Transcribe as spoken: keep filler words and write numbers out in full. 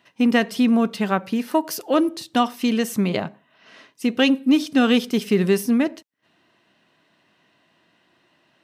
hinter Timo Therapiefuchs und noch vieles mehr. Sie bringt nicht nur richtig viel Wissen mit,